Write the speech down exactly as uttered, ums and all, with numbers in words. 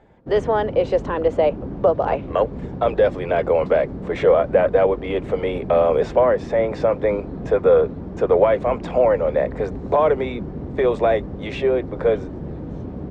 This one, it's just time to say bye-bye. Nope, I'm definitely not going back, for sure. That that would be it for me. Um, as far as saying something to the to the wife, I'm torn on that, because part of me feels like you should, because